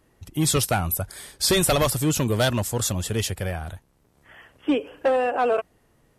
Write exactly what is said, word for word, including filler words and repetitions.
In sostanza, senza la vostra fiducia un governo forse non si riesce a creare. Sì, eh, allora